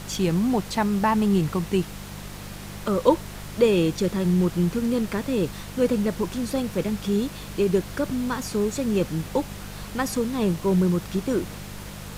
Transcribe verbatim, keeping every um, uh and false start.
chiếm một trăm ba mươi nghìn công ty. Ở Úc, để trở thành một thương nhân cá thể, người thành lập hộ kinh doanh phải đăng ký để được cấp mã số doanh nghiệp Úc. Mã số này gồm mười một ký tự.